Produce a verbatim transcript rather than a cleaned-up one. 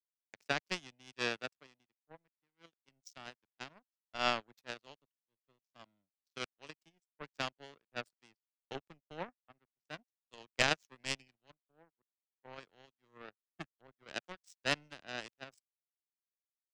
Exactly, you need a that's why you need a core material inside the panel, uh, which has also to fulfill some certain qualities. For example, it has to be open pore, one hundred percent. So gas remaining in one pore would destroy all your all your efforts. Then uh, it has